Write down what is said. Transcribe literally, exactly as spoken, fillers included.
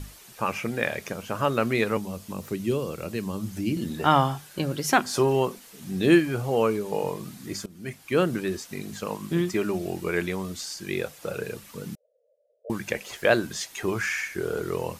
pensionär kanske handlar mer om att man får göra det man vill. Ja, jo, det är sant. Så nu har jag liksom mycket undervisning som mm. teolog och religionsvetare på en, olika kvällskurser och